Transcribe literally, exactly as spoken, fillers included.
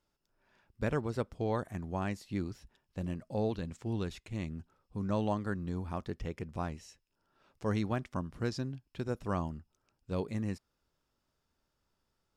Better was a poor and wise youth than an old and foolish king who no longer knew how to take advice. For he went from prison to the throne, though in his